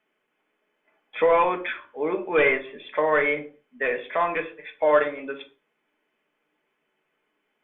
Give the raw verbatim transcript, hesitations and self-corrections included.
Throughout Uruguay's history, the strongest sporting industry